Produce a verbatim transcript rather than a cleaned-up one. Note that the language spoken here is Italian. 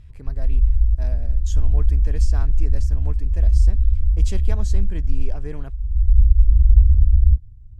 che magari eh, sono molto interessanti e destano molto interesse, e cerchiamo sempre di avere una